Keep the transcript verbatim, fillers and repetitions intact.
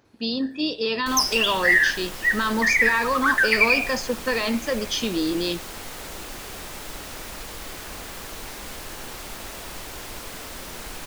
Vinti erano eroici, ma mostrarono eroica sofferenza di civili.